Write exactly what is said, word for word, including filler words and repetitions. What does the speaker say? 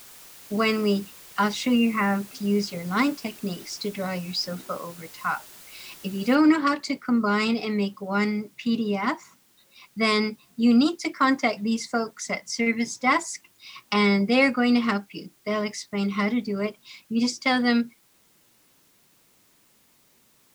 when we, I'll show you how to use your line techniques to draw your sofa over top. If you don't know how to combine and make one P D F, then you need to contact these folks at Service Desk, and they're going to help you. They'll explain how to do it. You just tell them,